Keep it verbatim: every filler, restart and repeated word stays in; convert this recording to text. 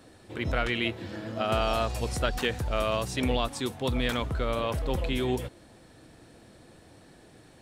Pripravili uh, v podstate uh, simuláciu podmienok uh, v Tokiu.